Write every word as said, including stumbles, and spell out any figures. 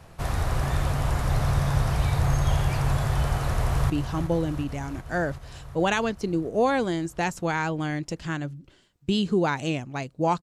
Be humble and be down to earth. But when I went to New Orleans, that's where I learned to kind of be who I am, like walk